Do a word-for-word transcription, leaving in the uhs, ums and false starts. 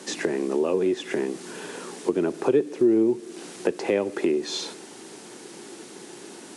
string, the low E string. We're going to put it through the tail piece